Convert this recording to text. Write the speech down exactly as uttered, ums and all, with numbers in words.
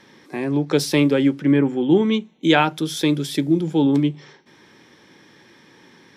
né? Lucas sendo aí o primeiro volume e Atos sendo o segundo volume